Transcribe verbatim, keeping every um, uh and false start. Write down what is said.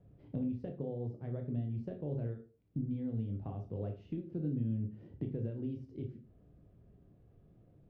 And when you set goals, I recommend you set goals that are nearly impossible. Like shoot for the moon, because at least if